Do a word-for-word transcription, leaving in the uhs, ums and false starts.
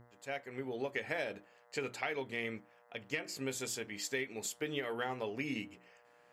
Tech, and we will look ahead to the title game against Mississippi State, and we'll spin you around the league